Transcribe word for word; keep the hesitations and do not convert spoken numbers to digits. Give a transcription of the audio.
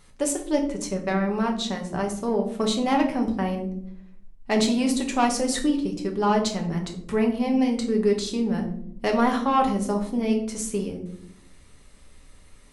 This afflicted her very much, as I saw, for she never complained, and she used to try so sweetly to oblige him and to bring him into a good humour, that my heart has often ached to see it.